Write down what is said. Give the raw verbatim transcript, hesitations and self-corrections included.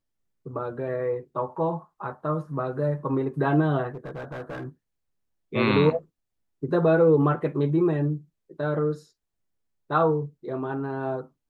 sebagai tokoh atau sebagai pemilik dana lah kita katakan. Yang hmm. kedua, kita baru market demand. Kita harus tahu yang mana